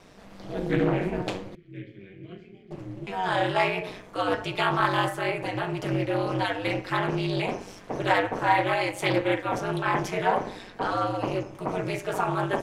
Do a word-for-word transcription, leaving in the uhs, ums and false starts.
उनीहरूलाई टिकामालासहित होइन मिठो मिठो उनीहरूले खान मिल्ने कुराहरू खुवाएर सेलिब्रेट गर्छन्। मान्छे र यो कुकुर बिचको सम्बन्ध